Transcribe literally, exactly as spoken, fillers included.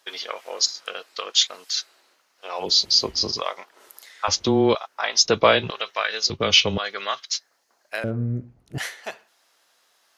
bin ich auch aus äh, Deutschland raus, sozusagen. Hast du eins der beiden oder beide sogar schon mal gemacht? Ähm,